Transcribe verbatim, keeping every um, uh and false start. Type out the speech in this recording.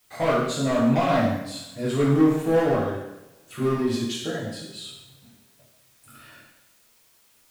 hearts and our minds as we move forward through these experiences.